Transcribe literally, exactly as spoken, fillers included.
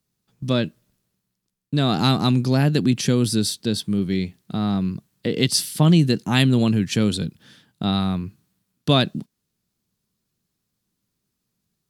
But no, I, I'm glad that we chose this this movie. Um, it's funny that I'm the one who chose it. Um, but